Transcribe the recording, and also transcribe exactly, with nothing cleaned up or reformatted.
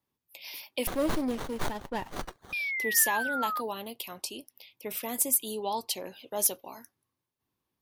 It flows initially southwest, through southern Lackawanna County, through Francis E. Walter Reservoir.